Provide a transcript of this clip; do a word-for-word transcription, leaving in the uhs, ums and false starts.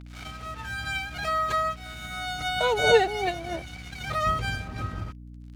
Affet beni.